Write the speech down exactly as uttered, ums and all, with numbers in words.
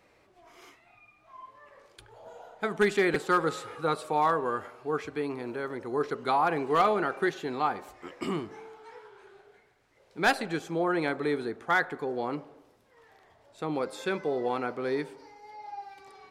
I've appreciated the service thus far. We're worshiping, endeavoring to worship God and grow in our Christian life. The message this morning, I believe, is a practical one, somewhat simple one, I believe.